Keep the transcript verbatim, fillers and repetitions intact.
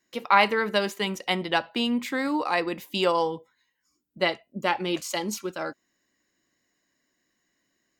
if either of those things ended up being true, I would feel that that made sense with our